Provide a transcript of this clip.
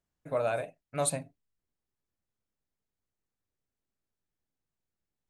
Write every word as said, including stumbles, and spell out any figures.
Recordar, ¿eh? No sé.